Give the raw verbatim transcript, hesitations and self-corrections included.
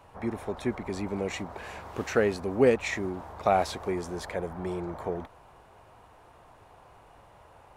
Beautiful too, because even though she portrays the witch, who classically is this kind of mean, cold